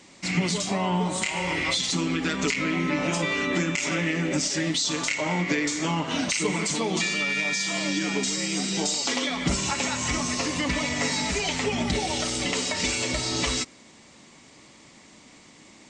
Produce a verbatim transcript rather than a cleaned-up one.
Was wrong. She told me that the radio been playing the same shit all day long. So I told her that I should be ever waiting for. Hey, yo, I got something you've been waiting for.